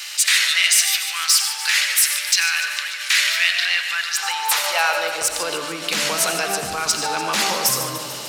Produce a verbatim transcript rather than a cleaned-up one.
Less if you want smoke, I guess if you tired of breathing. Friend, everybody states, y'all niggas Puerto Rican. Once I got to pass, then I'm a post on it.